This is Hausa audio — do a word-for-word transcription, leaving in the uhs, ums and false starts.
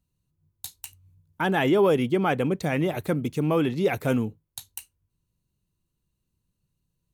Ana yawan rigima da mutane a kan bikin Maulidi a Kano.